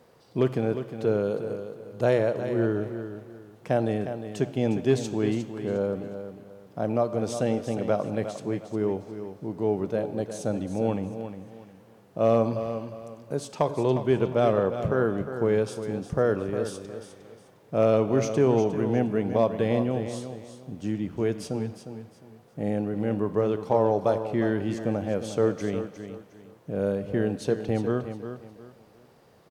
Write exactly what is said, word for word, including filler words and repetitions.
Looking at uh, that, we're kind of took in this week. Uh, I'm not going to say anything about next week. We'll we'll go over that next Sunday morning. Um, let's talk a little bit about our prayer request and prayer list. Uh, we're still remembering Bob Daniels, Judy Whitson, and remember Brother Carl back here. He's going to have surgery uh, here in September.